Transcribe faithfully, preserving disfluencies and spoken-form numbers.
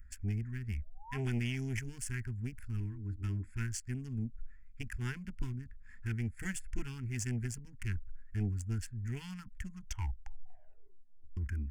was made ready, and when the usual sack of wheat flour was bound fast in the loop, he climbed upon it, having first put on his invisible cap, and was thus drawn up to the top.